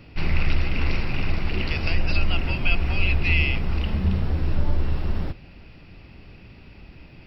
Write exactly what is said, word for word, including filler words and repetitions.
Και θα ήθελα να πω με απόλυτη